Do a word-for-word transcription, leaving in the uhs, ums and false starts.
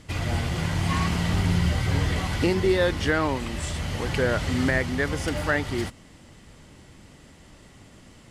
India Jones with the Magnificent Frankie.